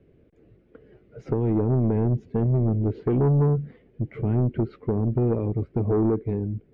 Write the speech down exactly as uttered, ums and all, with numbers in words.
I saw a young man standing on the cylinder and trying to scramble out of the hole again.